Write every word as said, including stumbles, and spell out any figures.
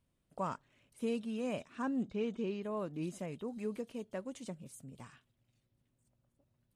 세기의 함 대대일어 뇌사에도 요격했다고 주장했습니다.